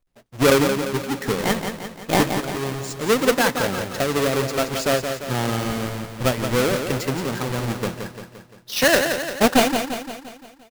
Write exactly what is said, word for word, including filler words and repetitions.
Jody, if you could. Yeah. Yeah. A little bit of background. Tell the audience about yourself, um, about your work, continue, and how long you've been there. Sure. Okay.